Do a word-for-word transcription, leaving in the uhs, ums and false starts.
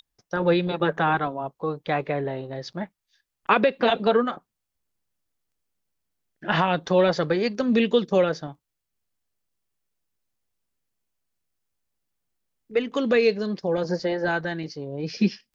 तो वही मैं बता रहा हूँ आपको क्या क्या लगेगा इसमें। आप एक काम करो ना। हाँ थोड़ा सा भाई, एकदम बिल्कुल थोड़ा सा। बिल्कुल भाई एकदम थोड़ा सा चाहिए, ज्यादा नहीं चाहिए भाई।